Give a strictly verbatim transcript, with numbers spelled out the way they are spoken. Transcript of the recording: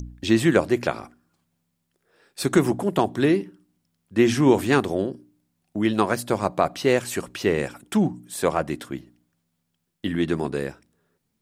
Jésus leur déclara : « Ce que vous contemplez, des jours viendront où il n'en restera pas pierre sur pierre, tout sera détruit. » Ils lui demandèrent :